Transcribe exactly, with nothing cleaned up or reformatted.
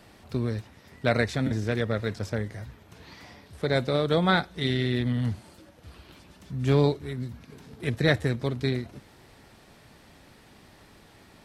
tuve la reacción necesaria para rechazar el cargo. Fuera de toda broma, eh, yo eh, entré a este deporte